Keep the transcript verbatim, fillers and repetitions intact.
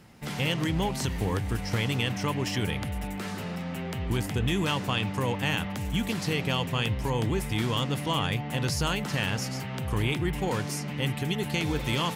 and remote support for training and troubleshooting. With the new Alpine Pro app, you can take Alpine Pro with you on the fly and assign tasks, create reports, and communicate with the office